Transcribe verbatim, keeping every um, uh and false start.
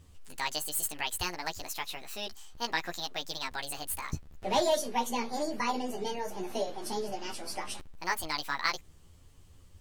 The digestive system breaks down the molecular structure of the food, and by cooking it, we're giving our bodies a head start. The radiation breaks down any vitamins and minerals in the food and changes their natural structure. A nineteen ninety-five article